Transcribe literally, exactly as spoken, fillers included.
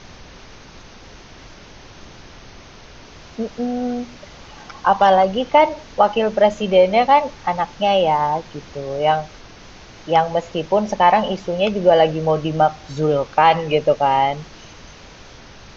Mm-mm. Apalagi kan wakil presidennya kan anaknya ya gitu, yang yang meskipun sekarang isunya juga lagi mau dimakzulkan gitu kan.